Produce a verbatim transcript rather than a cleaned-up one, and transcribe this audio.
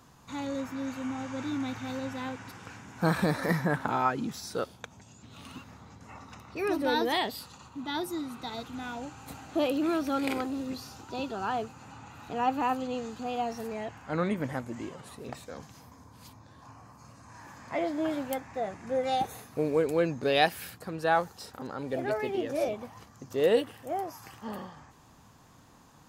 Tyler's losing already. My Tyler's out. Ah, you suck. Hero's doing the best. Bowser's died now. But Hero's the only one who stayed alive. And I haven't even played as him yet. I don't even have the D L C, so. I just need to get the Blef. When, when, when Blef comes out, I'm, I'm going to get the D L C. It already did. It did? Yes.